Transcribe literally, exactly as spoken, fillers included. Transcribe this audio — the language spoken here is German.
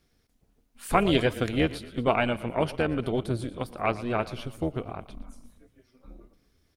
Fanny referiert über eine vom Aussterben bedrohte südostasiatische Vogelart.